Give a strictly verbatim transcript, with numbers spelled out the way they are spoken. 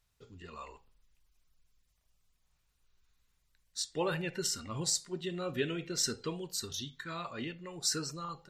udělal. Spolehněte se na Hospodina, věnujte se tomu, co říká, a jednou seznáte,